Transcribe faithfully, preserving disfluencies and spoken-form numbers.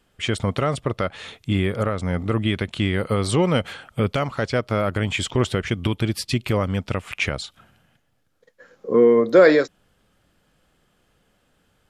общественного транспорта и разные другие такие зоны, там хотят ограничить скорость вообще до тридцати километров в час. Да, я